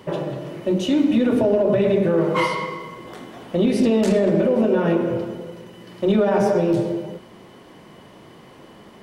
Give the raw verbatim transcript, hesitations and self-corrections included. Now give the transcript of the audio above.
and two beautiful little baby girls. And you stand here in the middle of the night and you ask me,